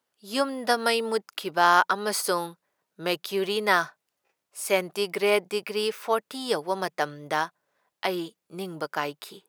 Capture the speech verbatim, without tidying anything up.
ꯌꯨꯝꯗ ꯃꯩ ꯃꯨꯠꯈꯤꯕ ꯑꯃꯁꯨꯡ ꯃꯦꯔꯀ꯭ꯌꯨꯔꯤꯅ ꯁꯦꯟꯇꯤꯒ꯭ꯔꯦꯗ ꯗꯤꯒ꯭ꯔꯤ ꯐꯣꯔꯇꯤ ꯌꯧꯕ ꯃꯇꯝꯗ ꯑꯩ ꯅꯤꯡꯕ ꯀꯥꯏꯈꯤ꯫